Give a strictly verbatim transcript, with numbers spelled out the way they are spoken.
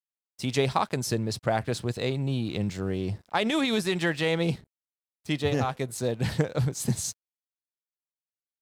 T J Hawkinson missed practice with a knee injury. I knew he was injured, Jamie. T J Hawkinson was this